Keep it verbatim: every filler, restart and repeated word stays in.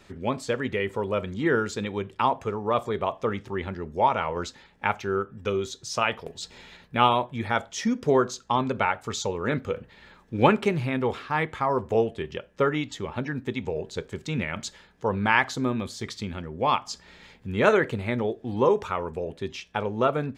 once every day for eleven years, and it would output roughly about thirty-three hundred watt hours after those cycles. Now, you have two ports on the back for solar input. One can handle high power voltage at thirty to one hundred fifty volts at fifteen amps for a maximum of sixteen hundred watts. And the other can handle low power voltage at eleven